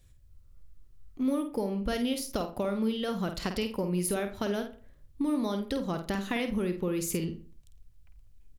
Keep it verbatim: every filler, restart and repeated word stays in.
মোৰ কোম্পানীৰ ষ্টকৰ মূল্য হঠাতে কমি যোৱাৰ ফলত মোৰ মনটো হতাশাৰে ভৰি পৰিছিল।